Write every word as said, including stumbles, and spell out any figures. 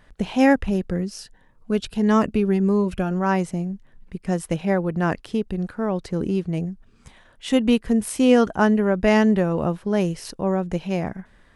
The hair papers, which cannot be removed on rising, because the hair would not keep in curl till evening, should be concealed under a bandeau of lace or of the hair.